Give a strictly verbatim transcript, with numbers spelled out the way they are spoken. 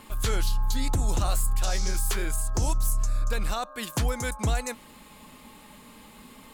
Fisch, wie du hast keine Sis. Ups, dann hab ich wohl mit meinem